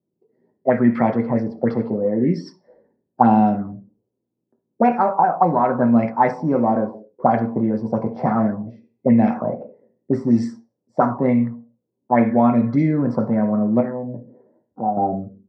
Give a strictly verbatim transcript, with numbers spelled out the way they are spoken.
every project has its particularities. Um, but a, a, a lot of them, like I see a lot of project videos as like a challenge in that, like, this is something I want to do and something I want to learn. Um,